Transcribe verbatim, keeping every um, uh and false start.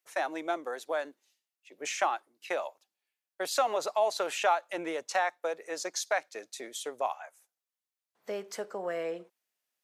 family members when she was shot and killed. Her son was also shot in the attack, but is expected to survive. They took away